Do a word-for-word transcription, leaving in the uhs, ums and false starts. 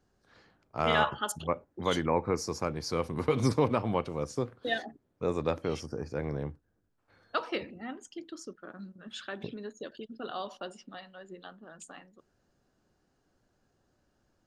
Äh, Ja, hast du. weil, weil die Locals das halt nicht surfen würden, so nach dem Motto, weißt du? Ja. Also dafür ist es echt angenehm. Okay, ja, das klingt doch super. Dann schreibe ich mir das hier auf jeden Fall auf, falls ich mal in Neuseeland äh, sein soll.